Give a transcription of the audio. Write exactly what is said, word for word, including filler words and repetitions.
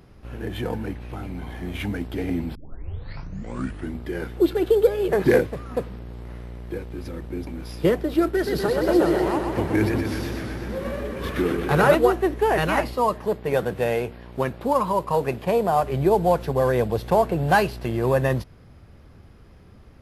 And as y'all make fun, as you make games, life and death. Who's making games? Death. Death is our business. Death is your business. I know that. Oh, business is good. And I want is good. And yes. I saw a clip the other day when poor Hulk Hogan came out in your mortuary and was talking nice to you, and then